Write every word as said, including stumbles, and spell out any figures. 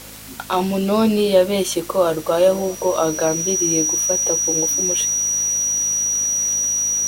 Amunoni yabeshye ko arwaye ahubwo agambiriye gufata ku ngufu mushiki we.